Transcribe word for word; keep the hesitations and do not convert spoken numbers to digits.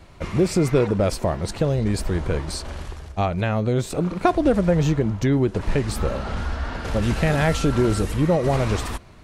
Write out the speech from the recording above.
This is the, the best farm, is killing these three pigs. Uh, now, there's a, a couple different things you can do with the pigs, though. What you can actually do is if you don't want to just